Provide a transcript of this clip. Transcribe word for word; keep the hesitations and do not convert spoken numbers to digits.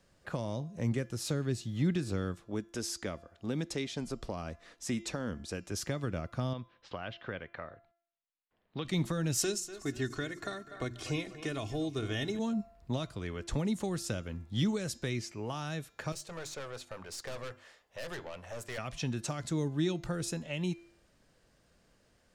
Call and get the service you deserve with Discover. Limitations apply. See terms at discover.com slash credit card. Looking for an assist with your credit card but can't get a hold of anyone? Luckily, with twenty-four seven U S-based live customer service from Discover, everyone has the option to talk to a real person any